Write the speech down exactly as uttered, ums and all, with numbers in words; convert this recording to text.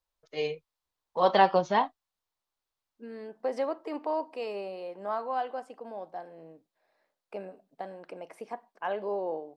Sí. ¿Otra cosa? Mm, pues llevo tiempo que no hago algo así como tan que m tan que me exija algo